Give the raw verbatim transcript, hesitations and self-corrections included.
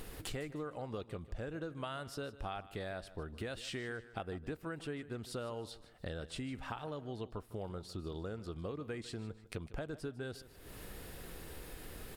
Kegler on the Competitive Mindset Podcast, where guests share how they differentiate themselves and achieve high levels of performance through the lens of motivation, competitiveness,